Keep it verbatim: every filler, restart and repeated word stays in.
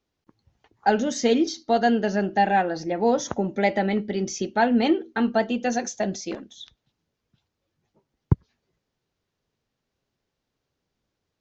Els ocells poden desenterrar les llavors completament principalment en petites extensions.